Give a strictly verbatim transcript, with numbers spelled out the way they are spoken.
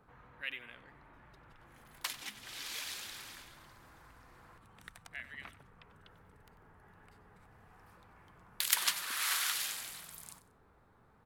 Ready whenever. Alright, we're going.